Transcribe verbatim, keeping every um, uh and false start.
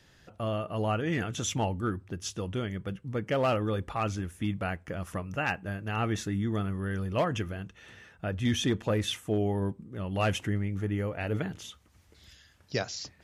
uh, a lot of, you know, it's a small group that's still doing it, but but got a lot of really positive feedback uh, from that. Uh, now, obviously, you run a really large event. Uh, do you see a place for, you know, live streaming video at events? Yes.